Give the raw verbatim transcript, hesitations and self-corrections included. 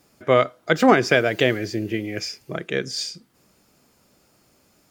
But I just want to say that game is ingenious. Like, it's